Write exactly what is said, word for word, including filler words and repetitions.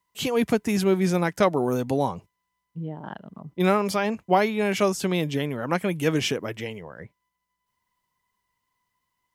can't we put these movies in October where they belong? Yeah, I don't know. You know what I'm saying? Why are you going to show this to me in January? I'm not going to give a shit by January.